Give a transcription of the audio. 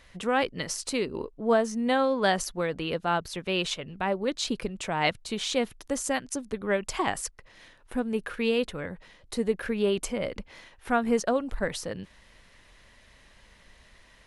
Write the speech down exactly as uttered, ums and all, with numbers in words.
Adroitness, too, was no less worthy of observation, by which he contrived to shift the sense of the grotesque from the creator to the created, from his own person